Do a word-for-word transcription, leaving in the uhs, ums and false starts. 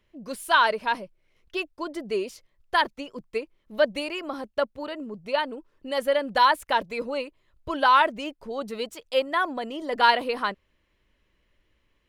ਗੁੱਸਾ ਆ ਰਿਹਾ ਹੈ ਕੀ ਕੁੱਝ ਦੇਸ਼ ਧਰਤੀ ਉੱਤੇ ਵਧੇਰੇ ਮਹੱਤਵਪੂਰਨ ਮੁੱਦਿਆਂ ਨੂੰ ਨਜ਼ਰਅੰਦਾਜ਼ ਕਰਦੇ ਹੋਏ ਪੁਲਾੜ ਦੀ ਖੋਜ ਵਿੱਚ ਇੰਨਾ ਮਨੀ ਲਗਾ ਰਹੇ ਹਨ।